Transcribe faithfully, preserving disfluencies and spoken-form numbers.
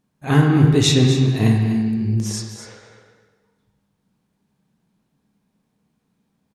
Ambition ends.